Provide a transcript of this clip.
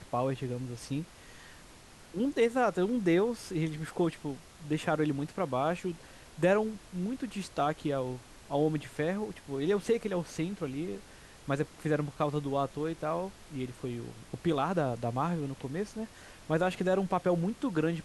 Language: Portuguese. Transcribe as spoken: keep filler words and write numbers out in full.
power, digamos assim. Um, exato, um deus, e ele ficou, tipo, deixaram ele muito pra baixo, deram muito destaque ao, ao Homem de Ferro, tipo, ele, eu sei que ele é o centro ali, mas fizeram por causa do ator e tal, e ele foi o, o pilar da, da Marvel no começo, né? Mas acho que deram um papel muito grande